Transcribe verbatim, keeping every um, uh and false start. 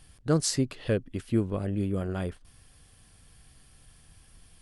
Don't seek help if you value your life.